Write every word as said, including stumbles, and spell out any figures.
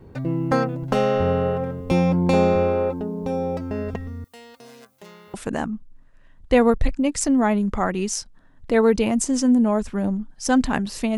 For them. There were picnics and writing parties. There were dances in the North Room, sometimes fancy